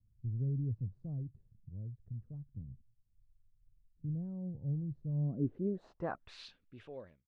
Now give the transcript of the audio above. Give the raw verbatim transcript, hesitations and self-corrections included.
His radius of sight was contracting. He now only saw a few steps before him.